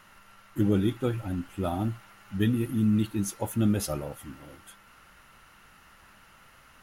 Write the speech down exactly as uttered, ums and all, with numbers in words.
Überlegt euch einen Plan, wenn ihr ihnen nicht ins offene Messer laufen wollt.